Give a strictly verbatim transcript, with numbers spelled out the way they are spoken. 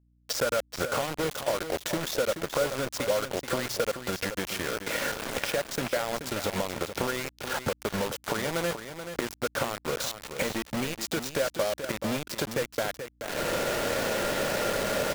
set up the Congress. Article two set up the presidency. Article three set up the judiciary. Checks and balances among the three, but the most preeminent is the Congress, and it needs to step up. It needs to take back